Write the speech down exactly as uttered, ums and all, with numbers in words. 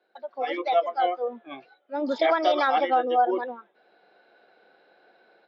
आता खरंच त्याचं करतो. मग दुसरं पण येईल आमच्या ग्राउंडवर म्हणून.